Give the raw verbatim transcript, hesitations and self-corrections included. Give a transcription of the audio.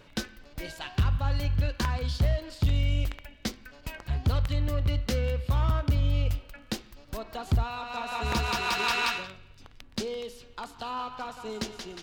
Yes, I have a little Haitian street, and nothing would it do for me. But a stalker sensing, yes, a stalker sensing.